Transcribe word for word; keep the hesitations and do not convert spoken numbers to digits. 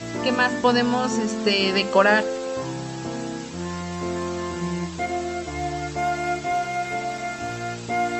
¿Qué más podemos este, decorar?